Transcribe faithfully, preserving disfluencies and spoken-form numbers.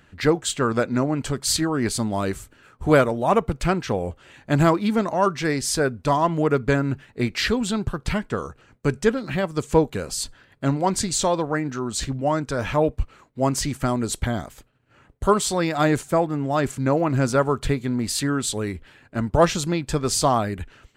jokester that no one took serious in life, who had a lot of potential, and how even R J said Dom would have been a chosen protector, but didn't have the focus, and once he saw the Rangers, he wanted to help once he found his path. Personally, I have felt in life no one has ever taken me seriously and brushes me to the side,